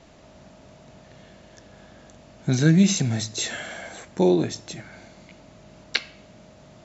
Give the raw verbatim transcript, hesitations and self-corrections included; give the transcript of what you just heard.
зависимость в полости